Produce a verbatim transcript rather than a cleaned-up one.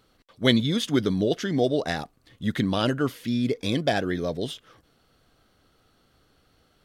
When used with the Moultrie mobile app, you can monitor feed and battery levels,